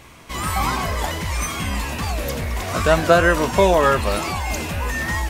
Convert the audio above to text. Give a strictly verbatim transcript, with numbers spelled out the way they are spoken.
I've done better before, but